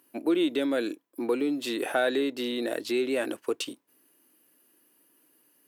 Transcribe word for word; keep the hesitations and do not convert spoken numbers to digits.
Mi ɓuri demal mbolumji haa leydi Najeriya no foti.